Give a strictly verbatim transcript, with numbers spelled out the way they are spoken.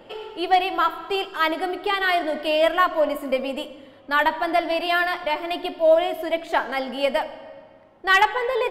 ഇവരെ മഫ്തിയിൽ അനുഗമിക്കാനായിരുന്നു കേരള പോലീസിന്റെ വിധി. നടപ്പന്തൽ വരെയാണ് രഹനയ്ക്ക് പോലീസ് സുരക്ഷ നൽകിയത്. നടപ്പന്തലിലെ